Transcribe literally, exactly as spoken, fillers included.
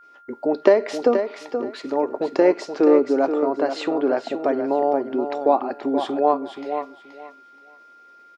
Le contexte, contexte donc c'est dans le contexte, contexte de la présentation de l'accompagnement de trois à douze mois